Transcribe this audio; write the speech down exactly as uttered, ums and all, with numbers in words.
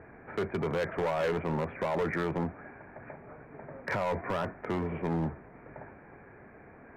fitted of ex-wives and astrologers and chiropractors and